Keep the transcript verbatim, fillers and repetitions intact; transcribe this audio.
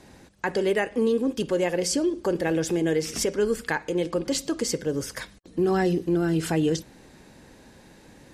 a tolerar ningún tipo de agresión contra los menores, se produzca en el contexto que se produzca. No hay, no hay fallos.